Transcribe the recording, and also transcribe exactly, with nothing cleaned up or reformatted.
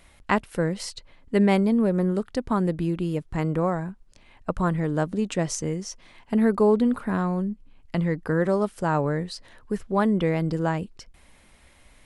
At first, the men and women looked upon the beauty of Pandora, upon her lovely dresses, and her golden crown, and her girdle of flowers, with wonder and delight.